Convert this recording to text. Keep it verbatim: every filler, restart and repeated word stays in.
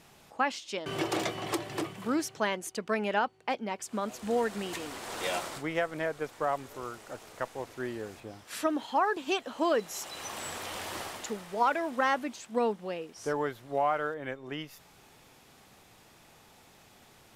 Question. Bruce plans to bring it up at next month's board meeting. Yeah. We haven't had this problem for a couple of three years, yeah. From hard-hit hoods to water-ravaged roadways. There was water in at least